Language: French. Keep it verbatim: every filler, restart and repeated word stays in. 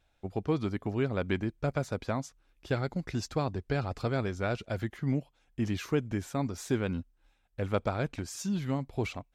Je vous propose de découvrir la B D Papa Sapiens, qui raconte l'histoire des pères à travers les âges avec humour et les chouettes dessins de Sévanie. Elle va paraître le six juin prochain.